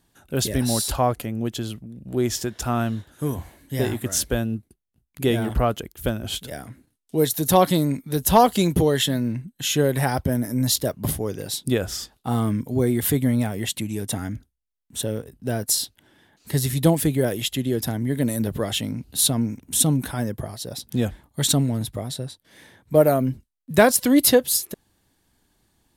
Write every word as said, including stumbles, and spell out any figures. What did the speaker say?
There's yes. to be more talking, which is wasted time Ooh, yeah, that you could right. spend getting yeah. your project finished. Yeah. Which the talking the talking portion should happen in the step before this. Yes. Um, where you're figuring out your studio time. So that's because if you don't figure out your studio time, you're going to end up rushing some some kind of process. Yeah. Or someone's process. But um, that's three tips.